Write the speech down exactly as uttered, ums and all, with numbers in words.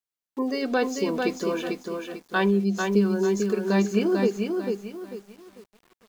Да и ботинки тоже. Они ведь сделаны из крокодиловой.